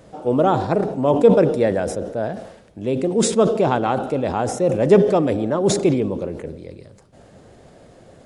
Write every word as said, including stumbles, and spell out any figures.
उम्रा हर मौके पर किया जा सकता है, लेकिन उस वक्त के हालात के लिहाज से रजब का महीना उसके लिए मुकर्रर कर दिया गया था।